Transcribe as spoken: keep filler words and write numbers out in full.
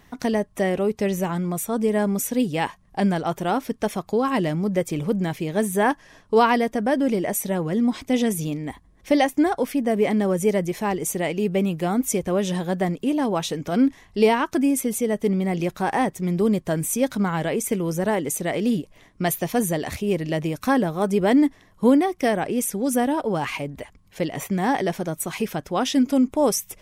نقلت رويترز عن مصادر مصرية أن الأطراف اتفقوا على مدة الهدنة في غزة وعلى تبادل الأسرى والمحتجزين. في الأثناء أفيد بأن وزير الدفاع الإسرائيلي بني غانتس يتوجه غدا إلى واشنطن لعقد سلسلة من اللقاءات من دون التنسيق مع رئيس الوزراء الإسرائيلي، ما استفز الأخير الذي قال غاضبا: هناك رئيس وزراء واحد. في الأثناء لفتت صحيفة واشنطن بوست